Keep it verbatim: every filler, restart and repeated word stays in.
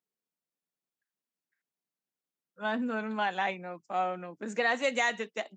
Más normal. Ay, no, Pau, no. Pues gracias, ya, ya,